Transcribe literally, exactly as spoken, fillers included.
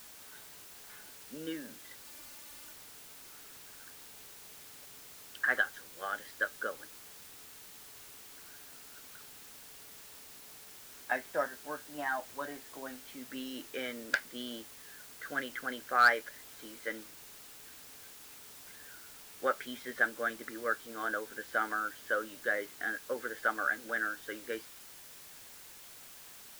Nude. I got a lot of stuff going. I started working out what is going to be in the twenty twenty-five season. What pieces I'm going to be working on over the summer, so you guys, uh, over the summer and winter, so you guys